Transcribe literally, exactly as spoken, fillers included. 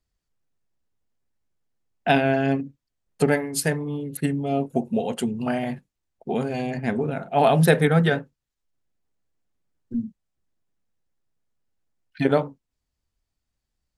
À, tôi đang xem phim ờ, Cuộc mộ trùng ma của ờ, Hàn Quốc ạ. Ông, ông xem phim đó chưa? Ừ. Phim đó